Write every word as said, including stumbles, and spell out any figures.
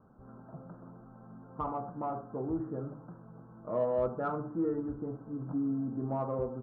Hamasmart solution. Uh, down here you can see the, the model of the